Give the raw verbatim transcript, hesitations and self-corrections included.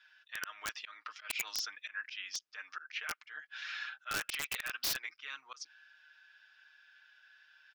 and I'm with Young Professionals and Energy's Denver chapter. Uh, Jake Adamson again wasn't